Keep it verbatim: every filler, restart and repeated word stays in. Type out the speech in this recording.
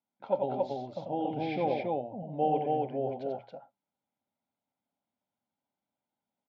cobbles, a hold ashore, moored in water.